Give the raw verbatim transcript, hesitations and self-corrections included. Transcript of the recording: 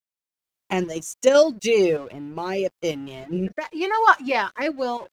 And they still do, in my opinion. That, you know what? Yeah, I will.